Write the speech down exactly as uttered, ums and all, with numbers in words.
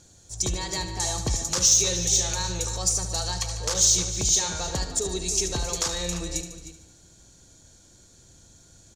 ندم پیام مشکل میشم، میخواستم فقط باشی پیشم، فقط تو بودی که برام مهم بودی.